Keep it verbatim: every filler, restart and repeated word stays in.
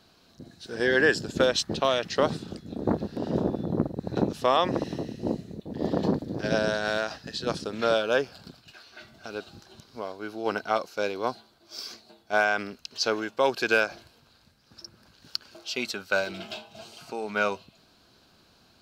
So here it is, the first tyre trough at the farm. Uh, this is off the Merle. Had a, well, we've worn it out fairly well. Um, so we've bolted a sheet of um, four mil